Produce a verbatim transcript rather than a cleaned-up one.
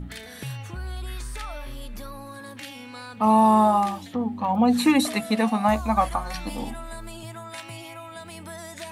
ああ、そうか。あんまり注意して聞いたことない、なかったんですけど。